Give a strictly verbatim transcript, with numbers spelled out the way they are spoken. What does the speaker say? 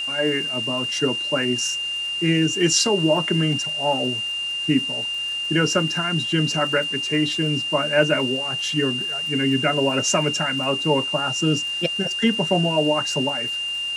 about your place is it's so welcoming to all people. You know, sometimes gyms have reputations, but as I watch your, you know, you've done a lot of summertime outdoor classes. Yeah. There's people from all walks of life.